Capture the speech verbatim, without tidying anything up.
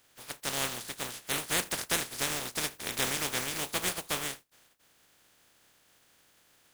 حتى نوع الموسيقى مش حلو، فهي بتختلف زي ما قلت لك، جميل وجميل وقبيح وقبيح.